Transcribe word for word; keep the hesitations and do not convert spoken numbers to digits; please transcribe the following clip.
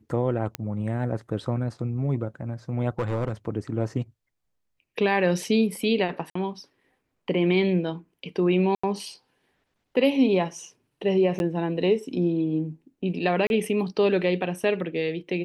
toda la comunidad, las personas son muy bacanas, son muy acogedoras, por decirlo así. Claro, sí, sí, la pasamos tremendo. Estuvimos tres días, tres días en San Andrés y, y la verdad que hicimos todo lo que hay para hacer porque viste que